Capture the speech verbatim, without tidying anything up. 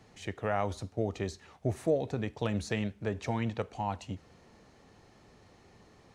She corralled supporters who fought the claim, saying they joined the party